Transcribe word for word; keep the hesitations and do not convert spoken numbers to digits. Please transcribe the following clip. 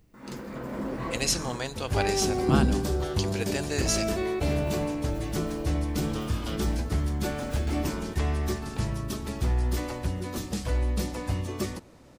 En ese momento aparece Hermano, quien pretende desesperar.